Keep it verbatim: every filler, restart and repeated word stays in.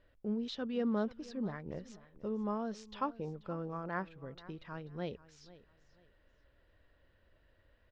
We shall be a month with Sir Magnus, but mamma is talking of going on afterward to the Italian lakes.